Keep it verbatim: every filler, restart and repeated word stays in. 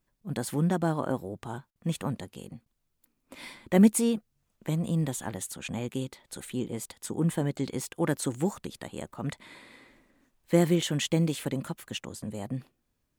und das wunderbare Europa nicht untergehen. Damit Sie, wenn Ihnen das alles zu schnell geht, zu viel ist, zu unvermittelt ist oder zu wuchtig daherkommt, wer will schon ständig vor den Kopf gestoßen werden?